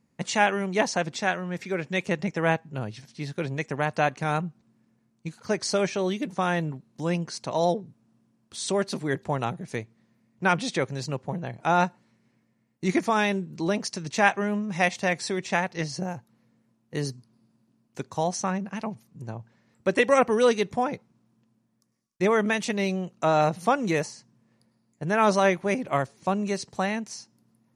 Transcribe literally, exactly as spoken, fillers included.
A chat room. Yes, I have a chat room. If you go to Nick at Nick the Rat, no, you just go to nick the rat dot com. You can click social. You can find links to all sorts of weird pornography. No, I'm just joking. There's no porn there. Uh, you can find links to the chat room. Hashtag sewer chat is, uh, is the call sign. I don't know. But they brought up a really good point. They were mentioning uh, fungus. And then I was like, wait, are fungus plants?